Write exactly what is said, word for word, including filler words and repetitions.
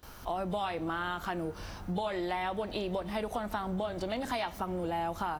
อ๋อบ่อยมากค่ะหนูบ่นแล้วบ่นอีกบ่นให้ทุกคนฟังบ่นจนไม่มีใครอยากฟังหนูแล้วค่ะ